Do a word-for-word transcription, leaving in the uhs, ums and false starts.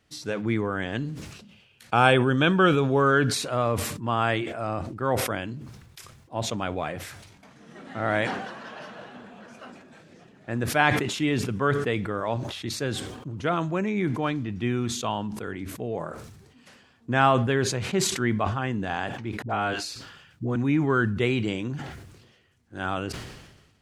that we were in, I remember the words of my uh, girlfriend, also my wife, all right? And the fact that she is the birthday girl. She says, John, when are you going to do Psalm thirty-four? Now, there's a history behind that because when we were dating, now this